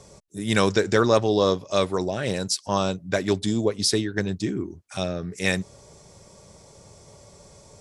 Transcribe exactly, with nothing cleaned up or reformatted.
you know, the, their level of, of reliance on that you'll do what you say you're going to do. Um, and